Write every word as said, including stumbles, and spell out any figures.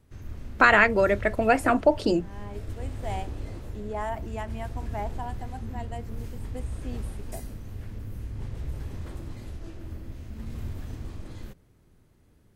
parar agora para conversar um pouquinho. Ai, pois é. E a, e a minha conversa, ela tem uma finalidade muito específica.